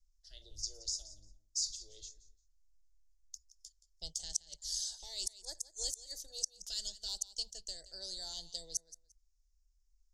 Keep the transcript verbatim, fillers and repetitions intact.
kind of zero-sum situation. Fantastic. All right, let's let's hear from you some final thoughts. I think that there earlier on there was